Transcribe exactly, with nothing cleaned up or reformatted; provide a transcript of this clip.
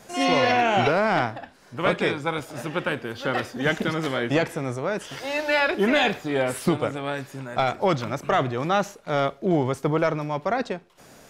слово. Да. Давайте Окей. зараз запитайте ще раз, як це називається? Як це називається? Інерція. Інерція. Супер. Це називається інерція. А, отже, насправді, у нас е, у вестибулярному апараті